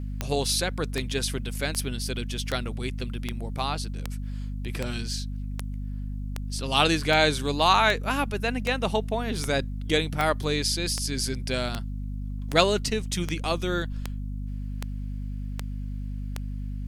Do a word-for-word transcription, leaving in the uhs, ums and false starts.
a whole separate thing just for defensemen instead of just trying to weight them to be more positive. Because a lot of these guys rely... Ah, but then again, the whole point is that getting power play assists isn't uh, relative to the other